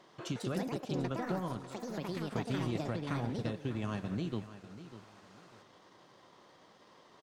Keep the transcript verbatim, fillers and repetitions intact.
To enter the kingdom of God, for it is easier for a camel to go through the eye of a needle